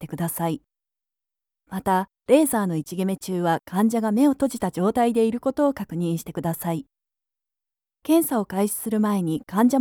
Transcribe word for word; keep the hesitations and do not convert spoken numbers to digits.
ってください。また、レーザーの位置決め中は患者が目を閉じた状態でいることを確認してください。検査を開始する前に患者